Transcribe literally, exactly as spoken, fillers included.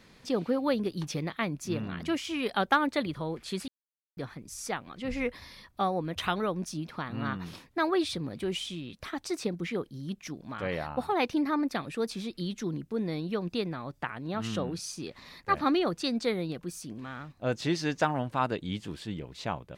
姐，我可以问一个以前的案件嘛？嗯、就是呃，当然这里头其实也很像啊，就是呃，我们长荣集团啊，嗯、那为什么就是他之前不是有遗嘱嘛？对呀、啊。我后来听他们讲说，其实遗嘱你不能用电脑打，你要手写。嗯、那旁边有见证人也不行吗？呃，其实张荣发的遗嘱是有效的。